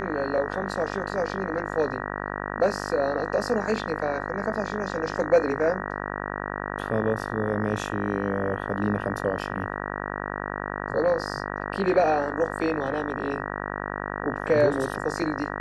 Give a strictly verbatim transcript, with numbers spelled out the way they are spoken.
لو خمسة وعشرين تسعة وعشرين يومين فاضي. بس انا انت اصلا وحشني، فخلينا خمسة وعشرين عشان نشوفك بدري، فاهم؟ خلاص ماشي، خلينا خمسة وعشرين. خلاص احكيلي بقى هنروح فين وهنعمل ايه وبكام بص والتفاصيل دي.